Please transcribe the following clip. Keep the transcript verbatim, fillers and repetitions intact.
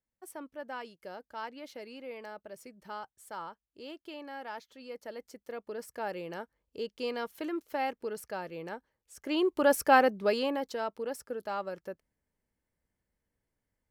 असाम्प्रदायिक कार्यशरीरेण प्रसिद्धा सा एकेन राष्ट्रियचलच्चित्र पुरस्कारेण, एकेन फिल्मफेयर पुरस्कारेण, स्क्रीन् पुरस्कारद्वयेन च पुरस्कृता वर्तते।